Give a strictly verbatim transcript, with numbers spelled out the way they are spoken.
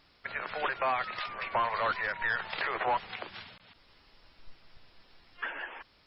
To the forty box, respond with R T F here, two with one.